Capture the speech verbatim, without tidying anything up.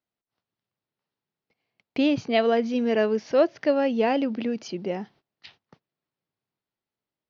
Песня Владимира Высоцкого «Я люблю тебя».